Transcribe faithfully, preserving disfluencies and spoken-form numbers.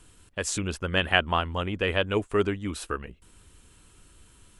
As soon as the men had my money, they had no further use for me.